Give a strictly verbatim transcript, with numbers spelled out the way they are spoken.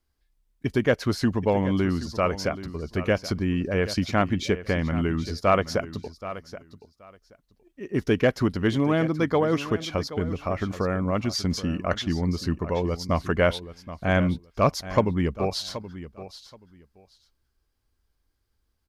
if they get to a Super Bowl and lose, is that acceptable? If they get to the A F C Championship game and lose, is that acceptable? If they get to a divisional round and they go out, which has been the pattern for Aaron Rodgers since he actually won the Super Bowl, let's not forget, um, that's probably a bust.